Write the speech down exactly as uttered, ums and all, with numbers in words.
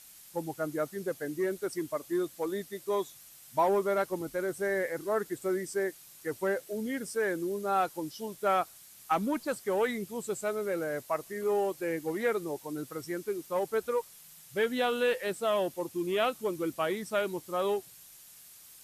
como candidato independiente, sin partidos políticos, va a volver a cometer ese error que usted dice que fue unirse en una consulta a muchas que hoy incluso están en el partido de gobierno con el presidente Gustavo Petro? ¿Ve viable esa oportunidad cuando el país ha demostrado